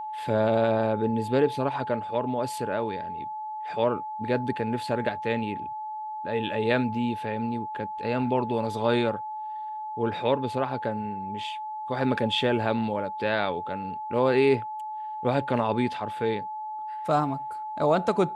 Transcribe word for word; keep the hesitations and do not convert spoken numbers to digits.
فبالنسبة لي بصراحة كان حوار مؤثر قوي يعني. الحوار بجد كان نفسي ارجع تاني ل- للايام دي فاهمني، وكانت ايام برضو وانا صغير. والحوار بصراحة كان مش واحد ما كان شايل هم ولا بتاع، وكان اللي هو ايه، الواحد كان عبيط حرفيا. فاهمك. هو انت كنت